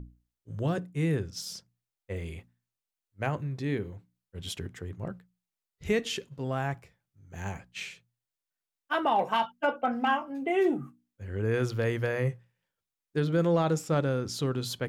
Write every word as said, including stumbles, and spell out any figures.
What is a Mountain Dew registered trademark pitch black match? I'm all hopped up on Mountain Dew. There it is, Veve. There's been a lot of sort of, sort of speculation